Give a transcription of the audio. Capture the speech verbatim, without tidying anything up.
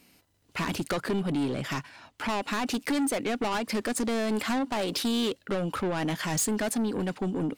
พระอาทิตย์ก็ขึ้นพอดีเลยค่ะพอพระอาทิตย์ขึ้นเสร็จเรียบร้อยเธอก็จะเดินเข้าไปที่โรงครัวนะคะซึ่งก็จะมีอุณหภูมิ